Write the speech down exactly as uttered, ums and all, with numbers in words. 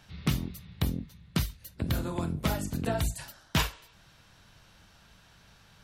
Another one bites the dust.